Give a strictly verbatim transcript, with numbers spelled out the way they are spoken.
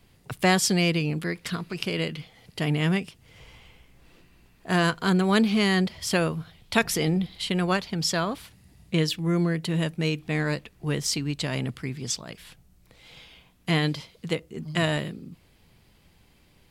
a fascinating and very complicated dynamic. Uh, on the one hand, so Thaksin Shinawatra himself is rumored to have made merit with Sriwijaya in a previous life. And the, uh,